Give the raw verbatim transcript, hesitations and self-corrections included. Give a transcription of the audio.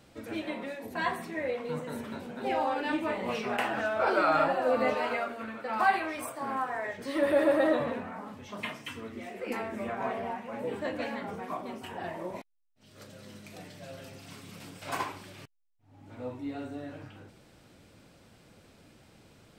He could do it faster and use his Ja, nem volt most már. The party restart. Robi azért.